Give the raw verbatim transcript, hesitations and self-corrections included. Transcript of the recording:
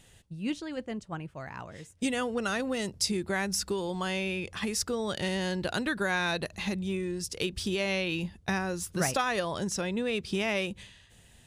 usually within twenty-four hours. You know, when I went to grad school, my high school and undergrad had used A P A as the right. style, and so I knew A P A.